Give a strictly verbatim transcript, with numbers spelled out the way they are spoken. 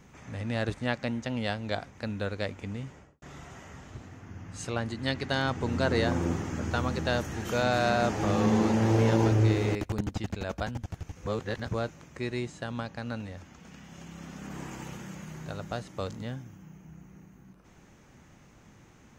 Nah ini harusnya kenceng ya, nggak kendor kayak gini. Selanjutnya kita bongkar ya. Pertama kita buka baut yang pakai kunci delapan, baut dan buat kiri sama kanan ya. Kita lepas bautnya.